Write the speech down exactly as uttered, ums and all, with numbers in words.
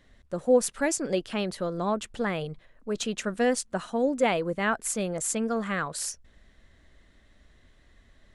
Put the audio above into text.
The horse presently came to a large plain, which he traversed the whole day without seeing a single house.